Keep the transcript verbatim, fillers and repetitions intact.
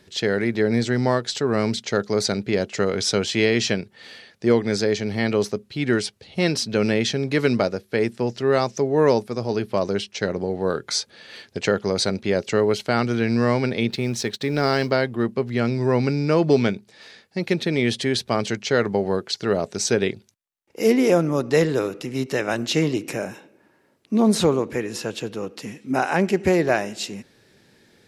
Charity during his remarks to Rome's Cercolo San Pietro Association. The organization handles the Peter's Pence donation given by the faithful throughout the world for the Holy Father's charitable works. The Cercolo San Pietro was founded in Rome in eighteen sixty-nine by a group of young Roman noblemen and continues to sponsor charitable works throughout the city. Egli è un modello di vita evangelica, non solo per i sacerdoti, ma anche per i laici.